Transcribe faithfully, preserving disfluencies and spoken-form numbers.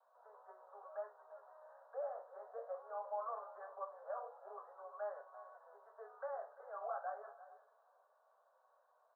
Jésù mẹ́sì. Bẹ́ẹ̀ gẹ́gẹ́ ẹ̀yin ọmọ Ọlọ́run jẹ́ gbọ́ mi, ẹ ó kúrò nínú mẹ́ẹ̀. Ìdíje mẹ́ẹ̀ téèyàn wà láyé.